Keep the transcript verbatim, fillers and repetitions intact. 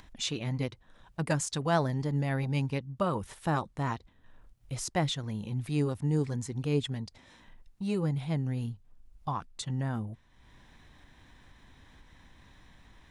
she ended. Augusta Welland and Mary Mingott both felt that, especially in view of Newland's engagement, you and Henry ought to know.